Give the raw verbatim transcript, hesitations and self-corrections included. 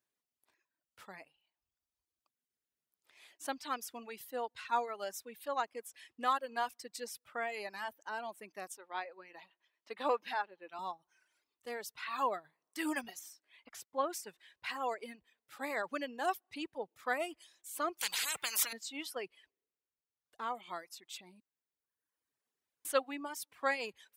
Pray. Sometimes when we feel powerless, we feel like it's not enough to just pray, and I, I don't think that's the right way to, to go about it at all. There's power, dunamis, explosive power in prayer. When enough people pray, something happens, and it's usually our hearts are changed. So we must pray